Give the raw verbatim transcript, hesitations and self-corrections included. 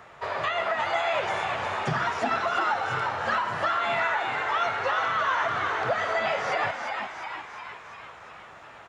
And release Tasha Woods, the fire of God! Release your